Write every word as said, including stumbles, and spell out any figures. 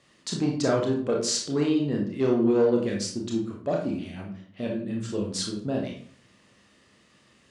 To be doubted, but spleen and ill will against the Duke of Buckingham had an influence with many.